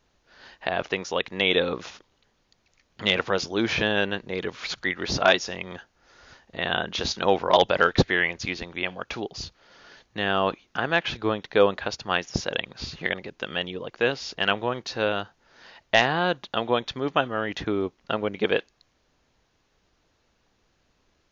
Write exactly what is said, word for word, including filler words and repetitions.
have things like native, native resolution, native screen resizing, and just an overall better experience using VMware tools. Now, I'm actually going to go and customize the settings. You're going to get the menu like this, and I'm going to add, I'm going to move my memory to, I'm going to give it